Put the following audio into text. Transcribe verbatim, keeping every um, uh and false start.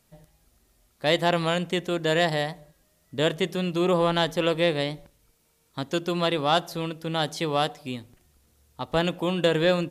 कई थार मरण थी तू डरे है, डर थी तूने दूर होना चलो के गए। हाँ तो तू मारी बात सुन, तूने अच्छी बात की। अपन कौन डरवे उन